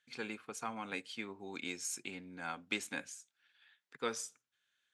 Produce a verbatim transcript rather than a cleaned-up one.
particularly for someone like you who is in uh, business, because